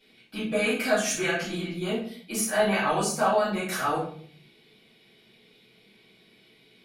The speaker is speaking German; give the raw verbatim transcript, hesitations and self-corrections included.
Die Baker-Schwertlilie ist eine ausdauernde Kraut